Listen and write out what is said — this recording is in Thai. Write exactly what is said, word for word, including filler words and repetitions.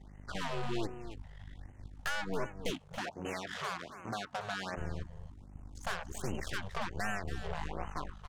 เคยอ้างว่าติดแบบนี้ค่ะมาประมาณสามสี่ครั้งก่อนหน้านี้แล้วอะค่ะ